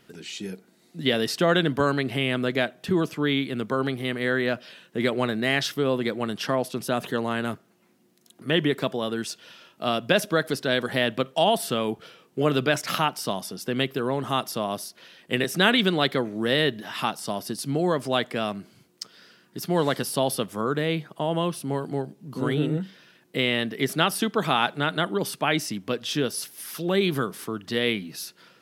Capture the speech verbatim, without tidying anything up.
the ship. Yeah, they started in Birmingham. They got two or three in the Birmingham area. They got one in Nashville. They got one in Charleston, South Carolina. Maybe a couple others. Uh, best breakfast I ever had, but also one of the best hot sauces. They make their own hot sauce, and it's not even like a red hot sauce. It's more of like um, it's more like a salsa verde almost, more more green. Mm-hmm. And it's not super hot, not not real spicy, but just flavor for days.